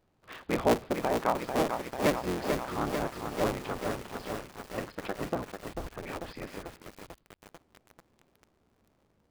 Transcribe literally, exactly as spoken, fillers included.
We hope the Bible gospel gives you some context before we jump in. Thanks for checking us out.